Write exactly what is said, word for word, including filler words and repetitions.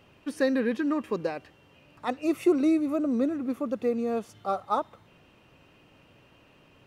to send a written note for that. And if you leave even a minute before the ten years are up,